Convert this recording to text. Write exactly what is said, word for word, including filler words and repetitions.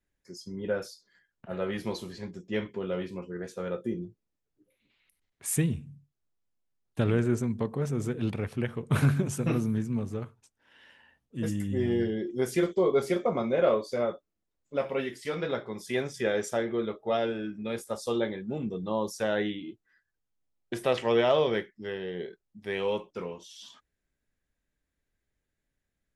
que si miras al abismo suficiente tiempo, el abismo regresa a ver a ti, ¿no? Sí, tal vez es un poco eso, es el reflejo, son los mismos ojos. Es que, Y de cierto, de cierta manera, o sea, la proyección de la conciencia es algo en lo cual no estás sola en el mundo, ¿no? O sea, y estás rodeado de, de, de otros